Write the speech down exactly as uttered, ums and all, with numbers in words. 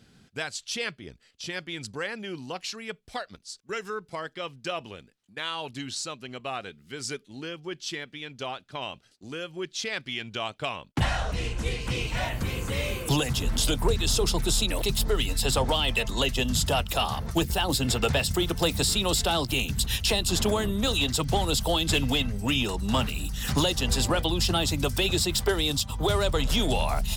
That's Champion. Champion's brand new luxury apartments. River Park of Dublin. Now do something about it. Visit live with champion dot com. live with champion dot com. Legends, the greatest social casino experience, has arrived at legends dot com. With thousands of the best free-to-play casino-style games, chances to earn millions of bonus coins and win real money. Legends is revolutionizing the Vegas experience wherever you are.